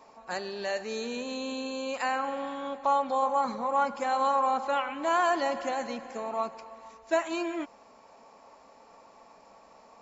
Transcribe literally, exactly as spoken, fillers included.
الذي أنقض ظهرك ورفعنا لك ذكرك فإن